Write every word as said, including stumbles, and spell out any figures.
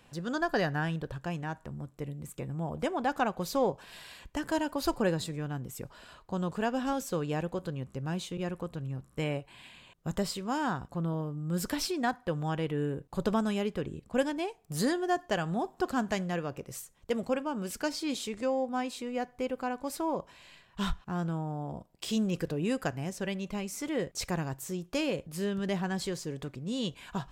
自分の中では難易度高いなって思ってるんですけれども、でもだからこそだからこそこれが修行なんですよ。このクラブハウスをやることによって、毎週やることによって、私はこの難しいなって思われる言葉のやり取り、これがね、ズームだったらもっと簡単になるわけです。でもこれは難しい修行を毎週やっているからこそ、あ、あの筋肉というかね、それに対する力がついて、ズームで話をするときに、あ、